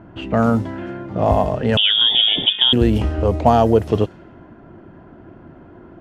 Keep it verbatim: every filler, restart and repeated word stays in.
stern, uh, you know, really uh, plywood for the